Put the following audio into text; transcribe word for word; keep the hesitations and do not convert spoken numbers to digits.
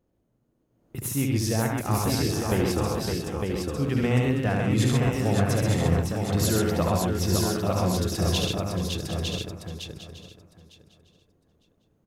It's the exact opposite of Bezos, who demanded that musical performance deserves the audience's attention.